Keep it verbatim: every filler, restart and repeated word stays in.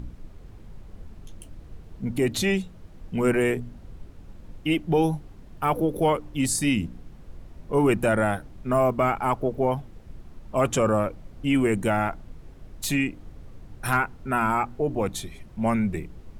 Nkechi nwere ikpo akwụkwọ isii o wetara n'ọba akwụkwọ ọ chọrọ iweghachi ha n'ụbọchị Mọnde.